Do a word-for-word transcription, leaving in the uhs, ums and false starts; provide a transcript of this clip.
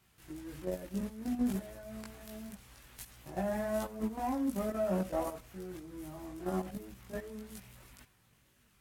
How long but a doctor on out his face.